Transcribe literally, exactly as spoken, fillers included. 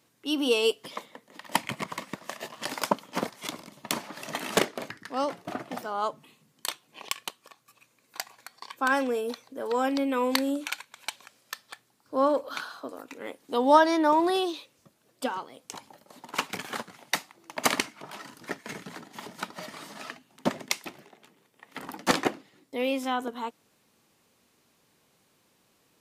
B B eight. Well, it fell out. Finally, the one and only. Well, hold on, right? The one and only Dalek. There he is out of the pack.